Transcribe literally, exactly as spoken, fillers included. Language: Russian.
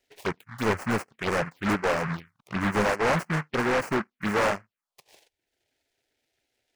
вот, делать несколько вариантов. Либо они единогласно проголосуют за